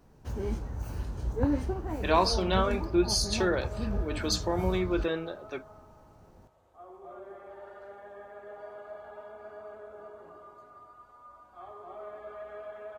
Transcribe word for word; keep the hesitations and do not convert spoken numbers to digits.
It also now includes Turriff, which was formerly within the